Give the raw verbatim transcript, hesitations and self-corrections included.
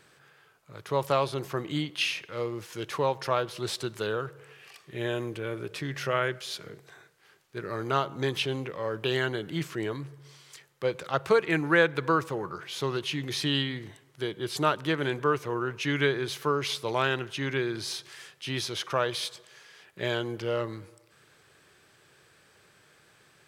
Uh, twelve thousand from each of the twelve tribes listed there. And uh, the two tribes uh, that are not mentioned are Dan and Ephraim. But I put in red the birth order so that you can see that it's not given in birth order. Judah is first. The Lion of Judah is Jesus Christ. And um,